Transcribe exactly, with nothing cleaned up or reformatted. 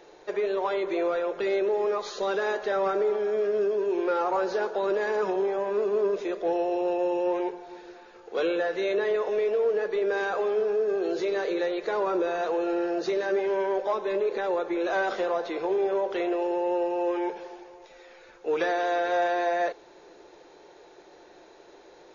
بالغيب ويقيمون الصلاة ومما رزقناهم ينفقون والذين يؤمنون بما أنزل إليك وما أنزل من قبلك وبالآخرة هم يوقنون أولئك